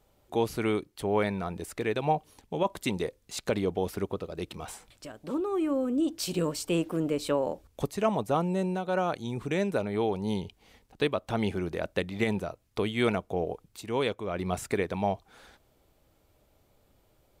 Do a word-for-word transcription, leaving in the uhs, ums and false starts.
行する腸炎なんですけれども、ワクチンでしっかり予防することができます。じゃあどのように治療していくんでしょう。こちらも残念ながらインフルエンザのように、例えばタミフルであったりリレンザというようなこう治療薬がありますけれども、